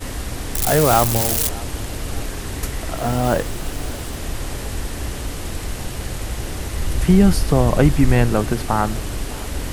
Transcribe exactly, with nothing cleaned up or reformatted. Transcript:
ايوه يا عم هو. آه في يا اسطى اي بي مان لو تسمع عنه.